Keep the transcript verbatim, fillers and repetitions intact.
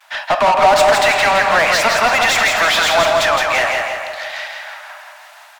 about God's particular grace. Let me just read verses one and two again.